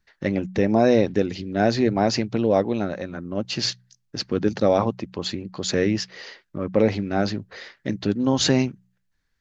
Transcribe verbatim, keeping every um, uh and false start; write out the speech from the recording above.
En el tema de- del gimnasio y demás, siempre lo hago en la- en las noches, después del trabajo, tipo cinco seis me voy para el gimnasio. Entonces, no sé.